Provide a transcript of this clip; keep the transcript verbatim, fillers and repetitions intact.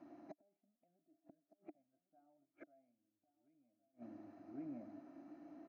In the distance came the sound of trains ringing, ringing.